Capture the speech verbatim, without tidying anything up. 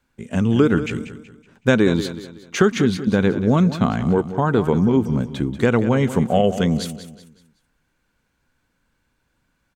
and liturgy. That is, churches that at one time were part of a movement to get away from all things